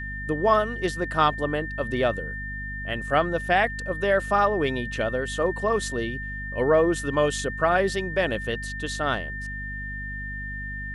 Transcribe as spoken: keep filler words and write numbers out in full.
The one is the complement of the other, and from the fact of their following each other so closely arose the most surprising benefits to science.